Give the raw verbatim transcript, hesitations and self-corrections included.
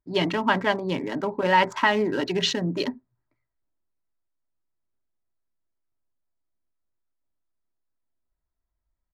演《甄嬛传》的演员都回来参与了这个盛典。